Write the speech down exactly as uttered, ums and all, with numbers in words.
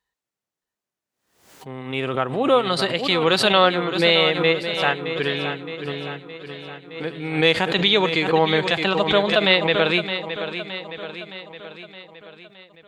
Un hidrocarburo, no sé, es que por eso no me, me, o sea, pero el, me, me dejaste pillo porque como me mezclaste las dos preguntas me, me perdí.